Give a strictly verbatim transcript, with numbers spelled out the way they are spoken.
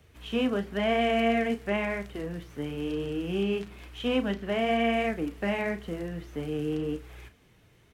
She was very fair to see. She was very fair to see.